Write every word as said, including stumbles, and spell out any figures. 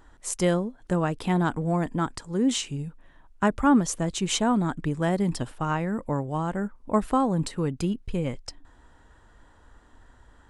Still, though I cannot warrant not to lose you, I promise that you shall not be led into fire or water or fall into a deep pit."